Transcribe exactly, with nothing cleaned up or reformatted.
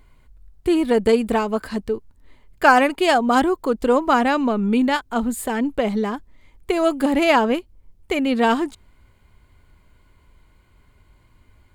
તે હૃદયદ્રાવક હતું કારણ કે અમારો કૂતરો મારા મમ્મીના અવસાન પહેલાં તેઓ ઘરે આવે તેની રાહ